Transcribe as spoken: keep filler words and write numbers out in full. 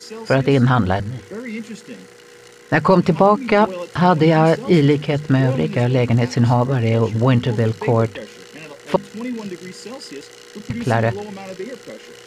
för att inhandla en. När jag kom tillbaka hade jag i likhet med övriga lägenhetsinnehavare i Winterville Court